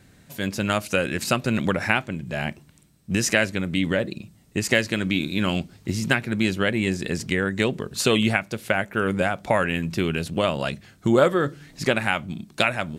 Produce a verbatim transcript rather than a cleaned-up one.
Offense enough that if something were to happen to Dak, this guy's going to be ready. This guy's going to be, you know, he's not going to be as ready as, as Garrett Gilbert. So you have to factor that part into it as well. Like whoever is going to have got to have